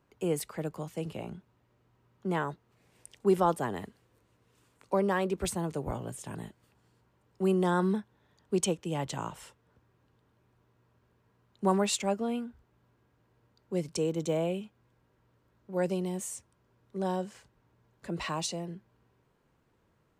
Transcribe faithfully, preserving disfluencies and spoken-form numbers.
is critical thinking. Now, we've all done it, or ninety percent of the world has done it. We numb, we take the edge off. When we're struggling with day-to-day worthiness, love, compassion,